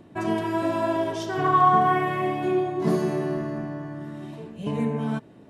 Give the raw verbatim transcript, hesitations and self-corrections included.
Der Schein in